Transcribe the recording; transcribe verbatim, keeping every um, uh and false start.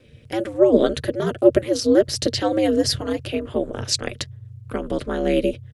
And Roland could not open his lips to tell me of this when I came home last night, grumbled my lady,